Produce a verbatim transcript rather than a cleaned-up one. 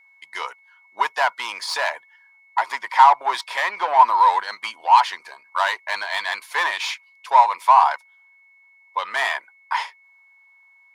Good. With that being said, I think the Cowboys can go on the road and beat Washington, right? And and, and finish twelve and five. But man,